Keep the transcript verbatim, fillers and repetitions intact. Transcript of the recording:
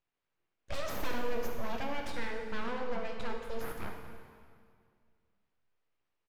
This song was later returned following the return to step.